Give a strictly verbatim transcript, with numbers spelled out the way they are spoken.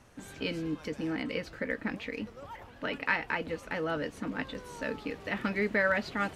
in Disneyland is Critter Country. Like, I, I just, I love it so much. It's so cute. The Hungry Bear restaurants